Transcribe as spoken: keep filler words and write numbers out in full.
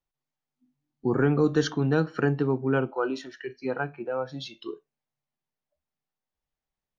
Hurrengo hauteskundeak Frente Popular Koalizio Ezkertiarrak irabazi zituen.